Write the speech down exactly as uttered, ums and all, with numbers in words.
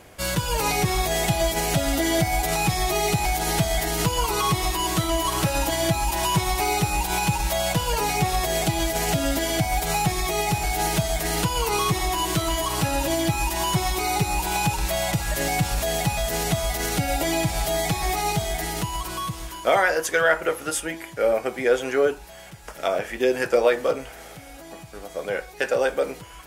Alright, that's going to wrap it up for this week. I uh, hope you guys enjoyed. Uh, if you did, hit that like button. Hit that like button.